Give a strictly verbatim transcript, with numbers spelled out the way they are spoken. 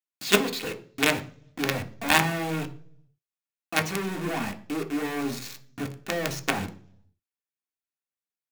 Seriously, yeah, yeah. I, I tell you why. It was the first day.